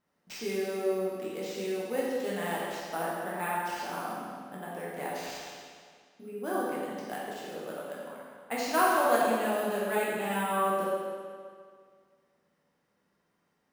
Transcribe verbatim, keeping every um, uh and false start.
to the issue with genetics, but perhaps um, another guest, we will get into that issue a little bit more. I should also let you know that right now the